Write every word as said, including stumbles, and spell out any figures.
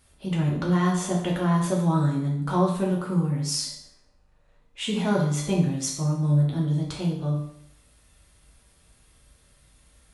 He drank glass after glass of wine and called for liqueurs. She held his fingers for a moment under the table.